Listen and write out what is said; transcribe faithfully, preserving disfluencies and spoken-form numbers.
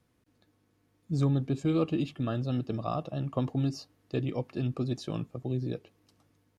Somit befürworte ich gemeinsam mit dem Rat einen Kompromiss, der die Opt-in-Position favorisiert.